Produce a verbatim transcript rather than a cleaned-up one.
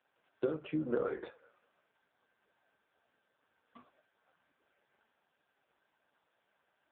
Don't you know it?